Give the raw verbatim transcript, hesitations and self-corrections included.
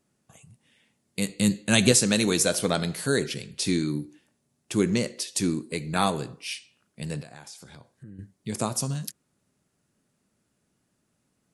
And, and, and I guess in many ways, that's what I'm encouraging, to, to admit, to acknowledge, and then to ask for help. Hmm. Your thoughts on that?